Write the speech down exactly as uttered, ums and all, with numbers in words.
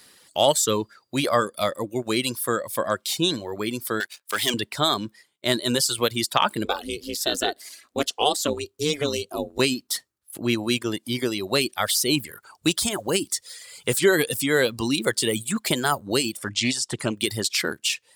Also, we are, are we're waiting for, for our King. We're waiting for, for him to come. And and this is what he's talking about. He, he says that, which also we eagerly await. We eagerly, eagerly await our Savior. We can't wait. If you're if you're a believer today, you cannot wait for Jesus to come get his church.